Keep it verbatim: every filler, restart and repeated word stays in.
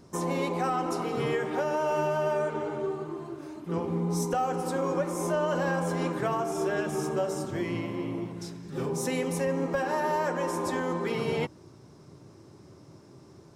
He can't hear her, no, starts to whistle as he crosses the street, no, seems embarrassed to be